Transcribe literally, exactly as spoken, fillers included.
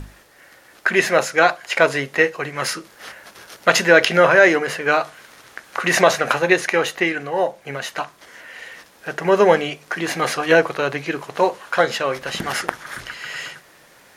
クリスマスが近づいております。街では気の早いお店がクリスマスの飾り付けをしているのを見ました。ともどもにクリスマスを祝うことができることを感謝をいたします。